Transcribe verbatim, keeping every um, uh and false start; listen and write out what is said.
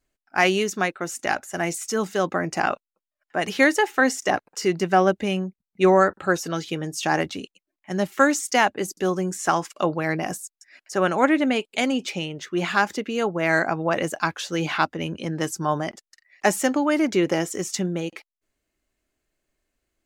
I use micro steps and I still feel burnt out. But here's a first step to developing your personal human strategy. And the first step is building self-awareness. So in order to make any change, we have to be aware of what is actually happening in this moment. A simple way to do this is to make